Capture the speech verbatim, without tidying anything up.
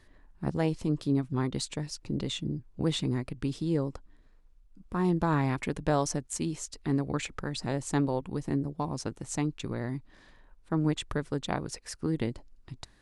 I lay thinking of my distressed condition, wishing I could be healed. By and by, after the bells had ceased and the worshippers had assembled within the walls of the sanctuary, from which privilege I was excluded, I